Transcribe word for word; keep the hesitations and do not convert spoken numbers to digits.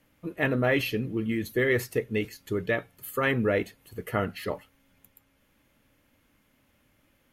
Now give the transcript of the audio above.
One animation will use various techniques to adapt the frame rate to the current shot.